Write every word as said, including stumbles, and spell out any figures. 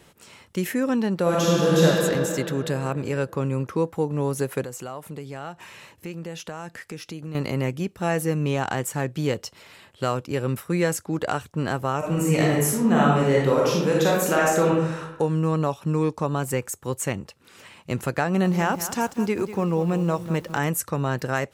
Die führenden deutschen Wirtschaftsinstitute haben ihre Konjunkturprognose für das laufende Jahr wegen der stark gestiegenen Energiepreise mehr als halbiert. Laut ihrem Frühjahrsgutachten erwarten sie eine Zunahme der deutschen Wirtschaftsleistung um nur noch null Komma sechs Prozent. Im vergangenen Herbst hatten die Ökonomen noch mit eins Komma drei